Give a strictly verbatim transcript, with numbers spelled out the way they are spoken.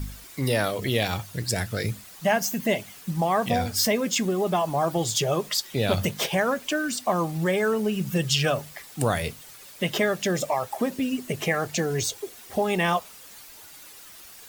No, yeah, exactly. That's the thing. Marvel, yeah. say what you will about Marvel's jokes, yeah. but the characters are rarely the joke. Right. The characters are quippy. The characters point out